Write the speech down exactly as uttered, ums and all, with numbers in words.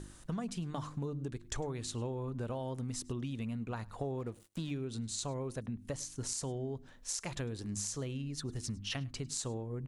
The mighty Mahmud, the victorious lord, that all the misbelieving and black horde of fears and sorrows that infest the soul scatters and slays with his enchanted sword,